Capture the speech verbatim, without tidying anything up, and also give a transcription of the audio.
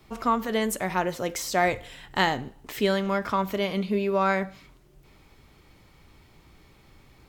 confidence or how to like start um, feeling more confident in who you are.